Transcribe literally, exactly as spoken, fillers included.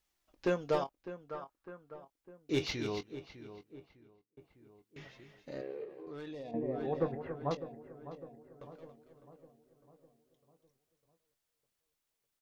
Yaptığımda etiyor, etiyor, etiyor, etiyor. Ee, öyle yani. yani o da bir çıkmaz.